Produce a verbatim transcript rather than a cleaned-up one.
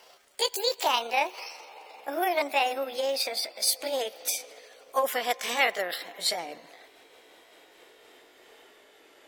Dit weekende horen wij hoe Jezus spreekt over het herder zijn.